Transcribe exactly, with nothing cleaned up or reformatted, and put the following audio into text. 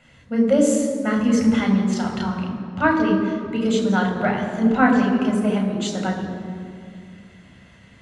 With this, Matthew's companion stopped talking, partly because she was out of breath, and partly because they had reached the buggy.